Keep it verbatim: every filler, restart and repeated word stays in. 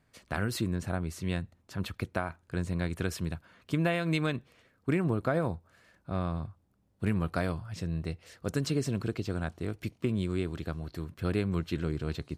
나눌 수 있는 사람이 있으면 참 좋겠다 그런 생각이 들었습니다. 김나영님은 우리는 뭘까요? 어, 우리는 뭘까요? 하셨는데 어떤 책에서는 그렇게 적어놨대요. 빅뱅 이후에 우리가 모두 별의 물질로 이루어졌기